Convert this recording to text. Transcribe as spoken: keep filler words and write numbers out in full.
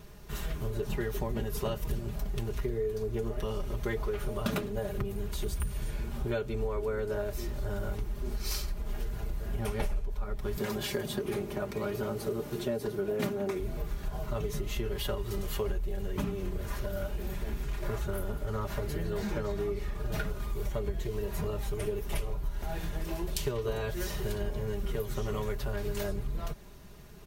what was it, three or four minutes left in, in the period, and we give up a, a breakaway from behind the net. I mean, it's just, we got to be more aware of that. Um, you know, we had a couple power plays down the stretch that we didn't capitalize on, so the, the chances were there, and then we obviously shoot ourselves in the foot at the end of the game with, uh, with uh, an offensive zone penalty uh, with under two minutes left, so we got to kill, kill that uh, and then kill some in overtime, and then